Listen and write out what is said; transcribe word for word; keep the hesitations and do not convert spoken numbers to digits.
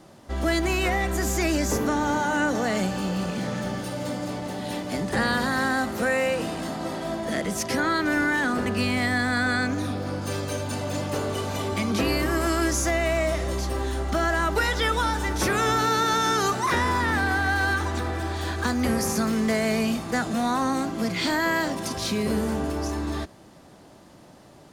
When the ecstasy is far away, and I pray that it's coming around again. And you said, but I wish it wasn't true. I knew someday that one would have to choose.